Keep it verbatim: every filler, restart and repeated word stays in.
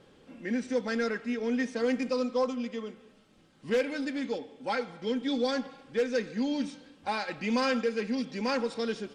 Ministry of Minority, only seventeen thousand crore will be given. Where will they be go? Why don't you want? There is a huge uh, demand. There is a huge demand for scholarships.